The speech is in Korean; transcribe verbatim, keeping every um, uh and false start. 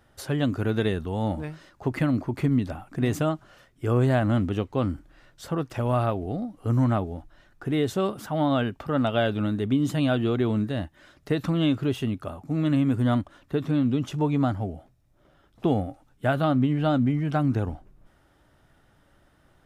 설령 그러더라도 네. 국회는 국회입니다. 그래서 여야는 무조건 서로 대화하고 의논하고 그래서 상황을 풀어나가야 되는데 민생이 아주 어려운데 대통령이 그러시니까 국민의힘이 그냥 대통령 눈치 보기만 하고 또 야당은 민주당은 민주당대로